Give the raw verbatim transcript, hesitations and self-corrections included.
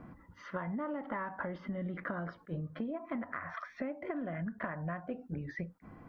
Swarnalata personally calls Pinky and asks her to learn Carnatic music.